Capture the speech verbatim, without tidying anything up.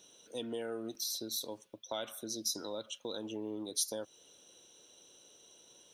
Emeritus of Applied Physics and Electrical Engineering at Stanford.